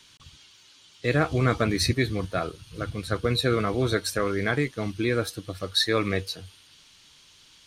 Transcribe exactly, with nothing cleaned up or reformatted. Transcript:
Era una apendicitis mortal, la conseqüència d'un abús extraordinari que omplia d'estupefacció el metge.